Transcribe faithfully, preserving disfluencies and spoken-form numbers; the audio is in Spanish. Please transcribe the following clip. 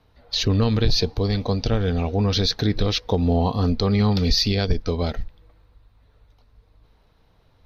Su nombre se puede encontrar en algunos escritos como Antonio Mesía de Tovar.